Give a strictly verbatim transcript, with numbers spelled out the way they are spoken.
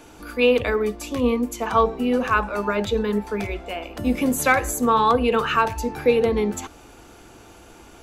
create a routine to help you have a regimen for your day. You can start small. You don't have to create an entire